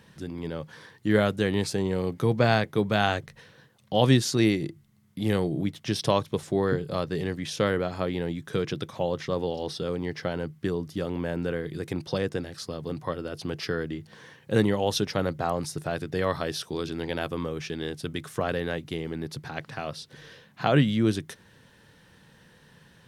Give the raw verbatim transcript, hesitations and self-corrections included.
and, you know, you're out there and you're saying, you know, go back, go back. Obviously, you know, we just talked before uh, the interview started about how, you know, you coach at the college level also, and you're trying to build young men that are that can play at the next level, and part of that's maturity. And then you're also trying to balance the fact that they are high schoolers and they're going to have emotion, and it's a big Friday night game and it's a packed house. How do you as a